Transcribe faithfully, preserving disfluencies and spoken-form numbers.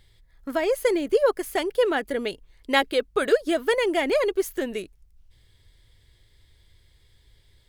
వయసనేది ఒక సంఖ్య మాత్రమే. నాకెప్పుడూ యవ్వనంగానే అనిపిస్తుంది.